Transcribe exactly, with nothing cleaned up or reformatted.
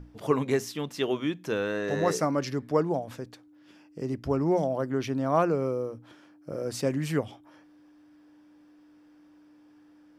Prolongation, tir au but. Euh... Pour moi, c'est un match de poids lourd en fait. Et les poids lourds, en règle générale, euh, euh, c'est à l'usure.